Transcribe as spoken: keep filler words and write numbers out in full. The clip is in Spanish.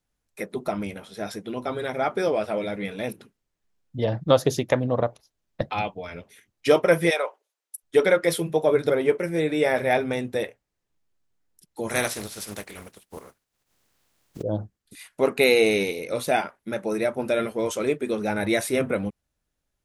que tú caminas. O sea, si tú no caminas rápido, vas a volar bien lento. Ya, no, es que sí, camino rápido. Ah, bueno. Yo prefiero, yo creo que es un poco abierto, pero yo preferiría realmente correr a ciento sesenta kilómetros por hora. Ya. Porque, o sea, me podría apuntar en los Juegos Olímpicos, ganaría siempre.